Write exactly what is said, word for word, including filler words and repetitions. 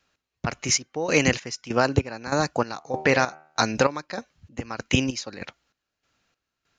Participó en el Festival de Granada con la ópera "Andrómaca", de Martín y Soler.